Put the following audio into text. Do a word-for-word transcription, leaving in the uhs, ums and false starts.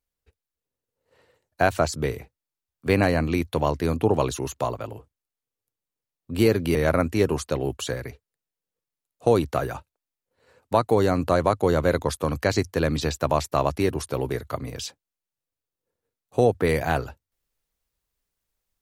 F S B, Venäjän liittovaltion turvallisuuspalvelu. Gergierän tiedusteluupseeri. Hoitaja. Vakojan tai vakojaverkoston käsittelemisestä vastaava tiedusteluvirkamies. H P L.